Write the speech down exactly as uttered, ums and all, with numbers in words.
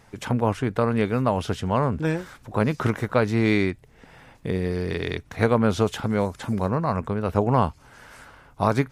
참가할 수 있다는 얘기는 나왔었지만은 네. 북한이 그렇게까지 에, 해가면서 참여 참가는 않을 겁니다. 더구나 아직